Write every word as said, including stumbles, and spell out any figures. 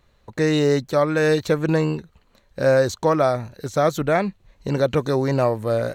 Okay, Charlie Chevening uh, scholar South Sudan in Gatoke winner of uh,